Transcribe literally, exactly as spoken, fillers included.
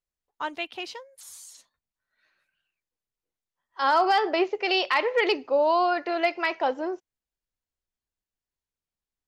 on vacations? Uh, well, basically, I don't really go to like my cousins'